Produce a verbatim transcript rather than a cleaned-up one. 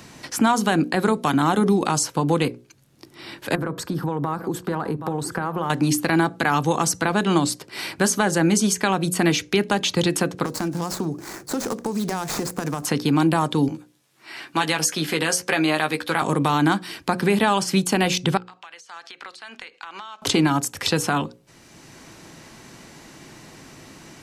s názvem Evropa národů a svobody. V evropských volbách uspěla i polská vládní strana Právo a spravedlnost. Ve své zemi získala více než čtyřicet pět procent hlasů, což odpovídá dvacet šest mandátům. Maďarský Fidesz premiéra Viktora Orbána pak vyhrál s více než padesát dva procent a má třináct křesel.